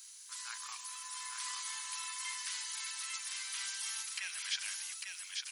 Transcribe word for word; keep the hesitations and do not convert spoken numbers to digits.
Kellemes rádió, kellemes rádió.